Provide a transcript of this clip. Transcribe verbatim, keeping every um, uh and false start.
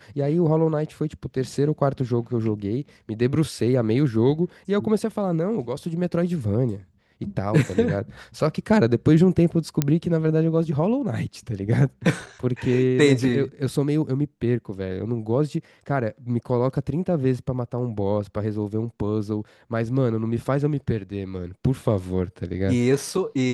E aí o Hollow Knight foi, tipo, o terceiro ou quarto jogo que eu joguei, me debrucei, amei o jogo, e aí eu comecei a falar, não, eu gosto de Metroidvania e tal, tá ligado? Só que, cara, depois de um tempo eu descobri que, na verdade, eu gosto de Hollow Knight, tá ligado? Porque não- eu, Entendi. eu sou meio, eu me perco, velho. Eu não gosto de, cara, me coloca trinta vezes pra matar um boss, pra resolver um puzzle, mas, mano, não me faz eu me perder, mano. Por favor, tá ligado? Isso,